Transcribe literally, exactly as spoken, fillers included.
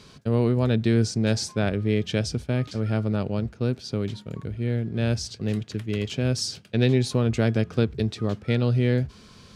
And what we want to do is nest that V H S effect that we have on that one clip. So we just want to go here, nest, name it to V H S. And then you just want to drag that clip into our panel here.